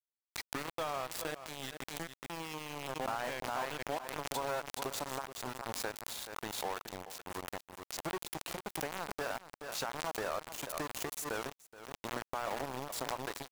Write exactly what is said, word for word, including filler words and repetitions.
Billeder sat i bygningen? Nej, nej, prøv at høre, det er sådan langt, som du kan sætte Origins. Selvfølgelig, du kender længere der genre der, og du synes, det er et fedt sted. Men bare oveni, så kom det ikke